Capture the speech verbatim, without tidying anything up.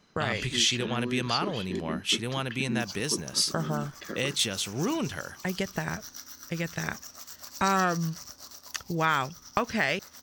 Right. Um, because she didn't want to be a model anymore. She didn't want to be in that business. Uh-huh. It just ruined her. I get that. I get that. Um, wow. Okay.